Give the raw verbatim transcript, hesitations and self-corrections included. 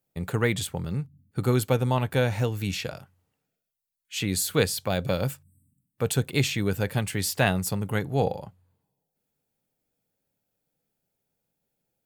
and courageous woman who goes by the moniker Helvetia. She's Swiss by birth, but took issue with her country's stance on the Great War.